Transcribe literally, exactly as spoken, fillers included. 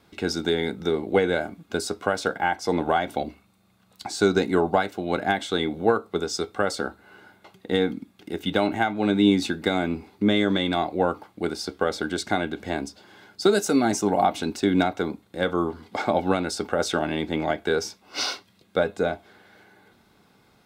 because of the, the way that the suppressor acts on the rifle, so that your rifle would actually work with a suppressor. If, if you don't have one of these, your gun may or may not work with a suppressor, just kind of depends. So that's a nice little option too, not to ever I'll run a suppressor on anything like this. But uh,